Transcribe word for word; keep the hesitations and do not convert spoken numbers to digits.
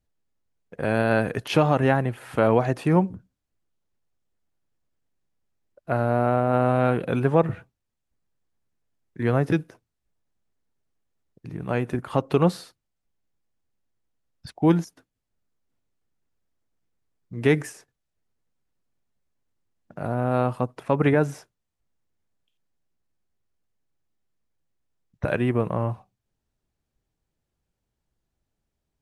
آه اتشهر يعني في واحد فيهم. آه الليفر. اليونايتد. اليونايتد خط نص. سكولز. جيجز. آه خط فابريجاز. تقريبا اه.